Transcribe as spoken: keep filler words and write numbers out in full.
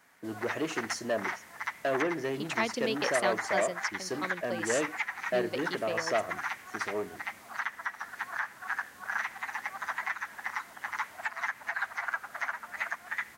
He tried to make it sound pleasant and commonplace, knew that he failed.